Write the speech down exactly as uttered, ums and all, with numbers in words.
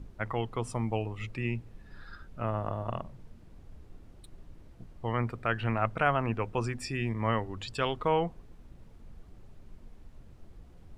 nakoľko som bol vždy, uh, poviem to tak, že naprávaný do pozícií mojou učiteľkou,